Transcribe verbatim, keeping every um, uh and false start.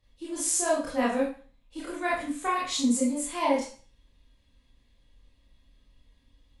He was so clever, he could reckon fractions in his head.